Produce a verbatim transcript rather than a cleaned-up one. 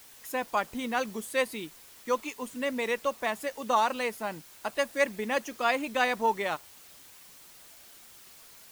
ਸਹਿਪਾਠੀ ਨਾਲ ਗੁੱਸੇ ਸੀ ਕਿਉਂਕਿ ਉਸਨੇ ਮੇਰੇ ਤੋਂ ਪੈਸੇ ਉਧਾਰ ਲਏ ਸਨ ਅਤੇ ਫਿਰ ਬਿਨਾਂ ਚੁਕਾਏ ਹੀ ਗਾਇਬ ਹੋ ਗਿਆ।